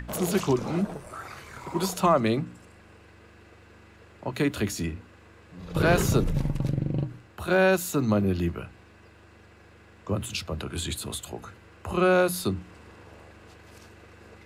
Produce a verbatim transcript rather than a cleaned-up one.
fünfzehn Sekunden. Gutes Timing. Okay, Trixie. Pressen. Pressen, meine Liebe. Ganz entspannter Gesichtsausdruck. Pressen.